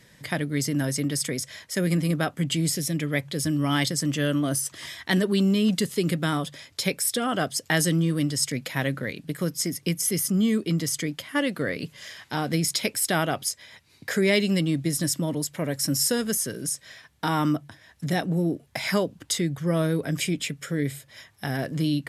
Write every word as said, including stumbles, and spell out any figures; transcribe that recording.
categories in those industries. So we can think about producers and directors and writers and journalists, and that we need to think about tech startups as a new industry category, because it's, it's this new industry category, uh, these tech startups creating the new business models, products and services um, that will help to grow and future-proof uh, the